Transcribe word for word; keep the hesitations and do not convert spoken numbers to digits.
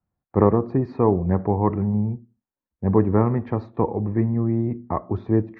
Proroci jsou nepohodlní, neboť velmi často obviňují a usvědčují